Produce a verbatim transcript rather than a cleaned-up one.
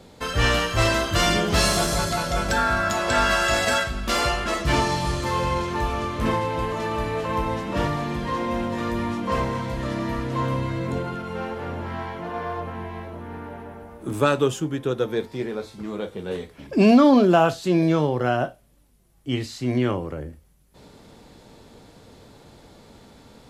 Vado subito ad avvertire la signora che lei è qui. Non la signora, il signore.